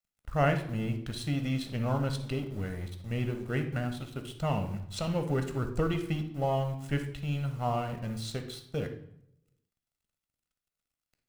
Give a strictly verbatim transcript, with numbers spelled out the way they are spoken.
surprised me to see these enormous gateways made of great masses of stone, some of which were thirty feet long, fifteen high, and six thick.